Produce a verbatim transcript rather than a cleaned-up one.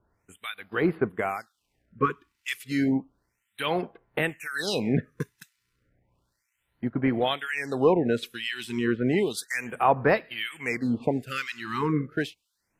It's by the grace of God. But if you don't enter in, you could be wandering in the wilderness for years and years and years. And I'll bet you, maybe sometime in your own Christian